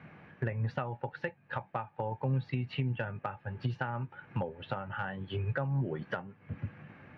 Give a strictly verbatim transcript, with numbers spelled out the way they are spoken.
零售服飾及百貨公司簽賬百分之三無上限現金回贈。